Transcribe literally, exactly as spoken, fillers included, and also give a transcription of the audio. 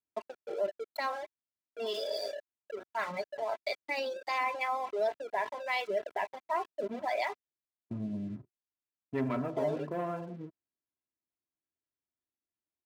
có phục vụ ở phía trong ấy, thì thỉnh thoảng ấy họ sẽ thay ta nhau, đứa từ bán hôm nay, đứa từ bán hôm khác, kiểu như vậy á. Ừm. Nhưng mà nó cũng Đấy. có